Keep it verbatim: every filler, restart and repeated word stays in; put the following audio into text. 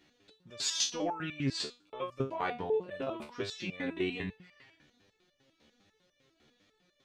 the stories of the Bible and of Christianity, and